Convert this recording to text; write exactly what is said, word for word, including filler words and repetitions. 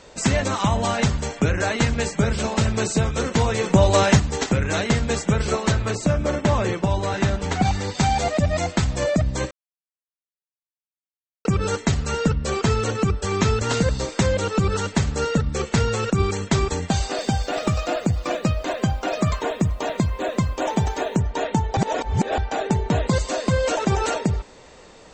Seni alayım, bir ayımız bir yılımız ömür boyu bolayım. Bir ayımız bir yılımız ömür boyu bolayın.